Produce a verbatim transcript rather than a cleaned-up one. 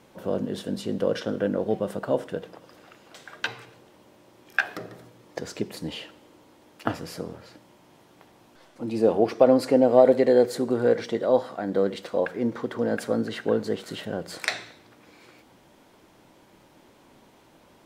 worden ist, wenn es hier in Deutschland oder in Europa verkauft wird. Das gibt's nicht. Das ist sowas. Und dieser Hochspannungsgenerator, der dazugehört, steht auch eindeutig drauf. Input hundertzwanzig Volt, sechzig Hertz.